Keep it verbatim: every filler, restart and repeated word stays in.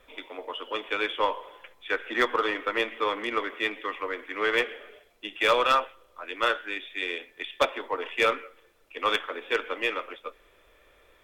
y como consecuencia de eso se adquirió por el Ayuntamiento en mil novecientos noventa y nueve y que ahora, además de ese espacio colegial, que no deja de ser también la prestación